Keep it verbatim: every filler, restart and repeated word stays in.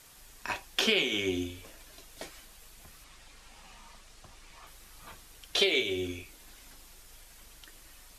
K, K,